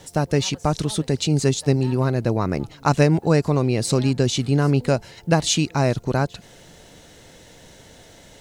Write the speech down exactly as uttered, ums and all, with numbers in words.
state și patru sute cincizeci de milioane de oameni. Avem o economie solidă și dinamică, dar și aer curat,